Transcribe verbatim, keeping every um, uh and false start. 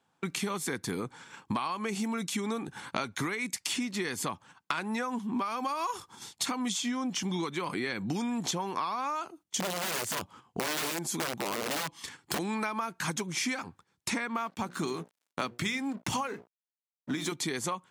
케어 세트, 마음의 힘을 키우는 Great Kids에서 안녕 마마, 참 쉬운 중국어죠. 예, 문정아 중국어에서 온라인 수강권, 동남아 가족 휴양 테마파크 빈펄 리조트에서